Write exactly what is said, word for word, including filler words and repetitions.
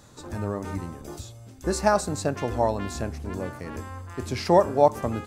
and their own heating units. This house in central Harlem is centrally located. It's a short walk from the